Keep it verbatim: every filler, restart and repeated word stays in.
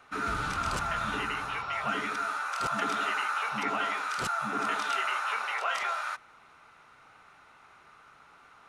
에스씨비 준비 완료. 에스씨비 준비 완료. 에스씨비 준비 완료.